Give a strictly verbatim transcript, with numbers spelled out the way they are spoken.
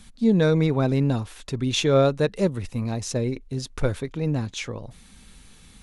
You know me well enough to be sure that everything I say is perfectly natural.